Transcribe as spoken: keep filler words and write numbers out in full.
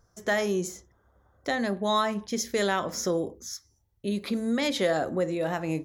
days. Don't know why, just feel out of sorts. You can measure whether you're having a